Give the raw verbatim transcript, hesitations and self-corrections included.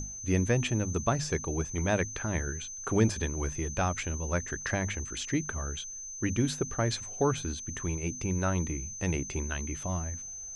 The invention of the bicycle with pneumatic tires, coincident with the adoption of electric traction for streetcars, reduced the price of horses between eighteen ninety and eighteen ninety-five.